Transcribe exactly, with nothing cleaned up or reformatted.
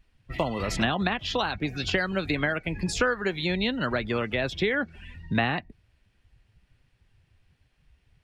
Phone with us now, Matt Schlapp. He's the chairman of the American Conservative Union and a regular guest here. Matt,